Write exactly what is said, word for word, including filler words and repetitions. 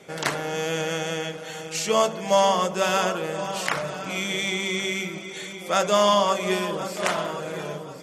شد مادر شهید فدای